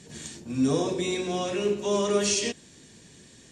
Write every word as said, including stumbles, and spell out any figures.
নবী মোর পরশ